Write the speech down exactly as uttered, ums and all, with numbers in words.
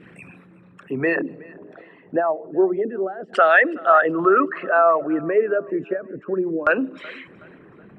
Amen. Now, where we ended last time, uh, in Luke, uh, we had made it up through chapter twenty-one.